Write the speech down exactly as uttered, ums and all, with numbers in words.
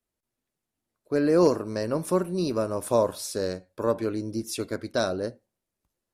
Quelle orme non fornivano, forse, proprio l'indizio capitale?